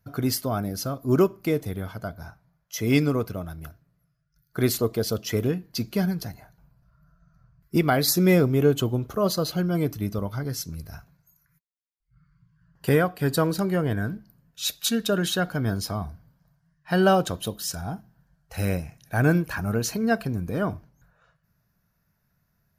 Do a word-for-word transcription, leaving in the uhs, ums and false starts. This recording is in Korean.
그리스도 안에서 의롭게 되려 하다가 죄인으로 드러나면 그리스도께서 죄를 짓게 하는 자냐? 이 말씀의 의미를 조금 풀어서 설명해 드리도록 하겠습니다. 개역 개정 성경에는 십칠 절을 시작하면서 헬라어 접속사 대라는 단어를 생략했는데요.